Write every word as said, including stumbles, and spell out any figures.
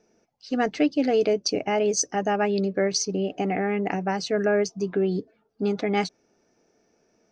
He matriculated to Addis Ababa University and earned a bachelor's degree in international relations.